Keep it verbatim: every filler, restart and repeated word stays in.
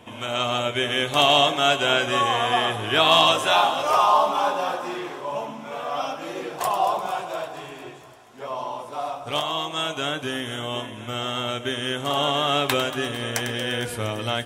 ما بها مددي يا زهرا مددي ما بها مددي يا زهرا مددي وما بها أبدي فلك